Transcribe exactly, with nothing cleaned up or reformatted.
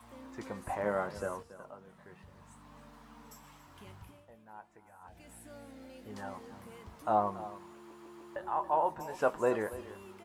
to compare ourselves to other Christians and not to God. You know, um, I'll, I'll open this up later.